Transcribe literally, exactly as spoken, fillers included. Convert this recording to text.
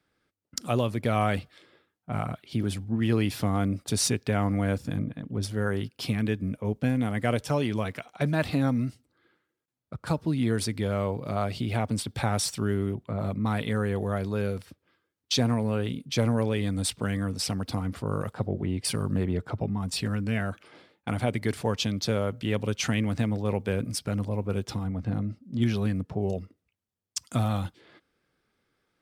I love the guy. Uh, he was really fun to sit down with, and it was very candid and open. And I got to tell you, like, I met him a couple years ago. Uh, he happens to pass through uh, my area where I live generally, generally in the spring or the summertime for a couple weeks or maybe a couple months here and there. And I've had the good fortune to be able to train with him a little bit and spend a little bit of time with him, usually in the pool. Uh,